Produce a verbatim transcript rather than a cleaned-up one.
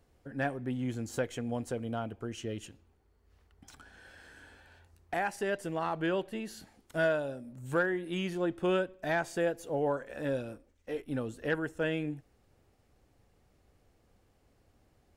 And that would be using section one seventy-nine depreciation. Assets and liabilities, uh, very easily put. Assets are, uh, you know, is everything